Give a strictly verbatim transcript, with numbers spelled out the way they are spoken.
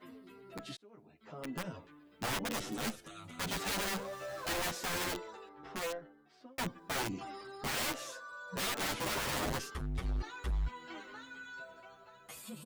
Put your sword away. Calm down. What is left? I just had a classic prayer song for you. Yes? That was what I was.